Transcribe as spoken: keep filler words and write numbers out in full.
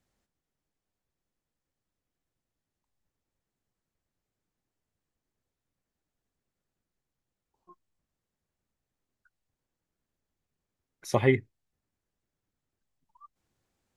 صحيح.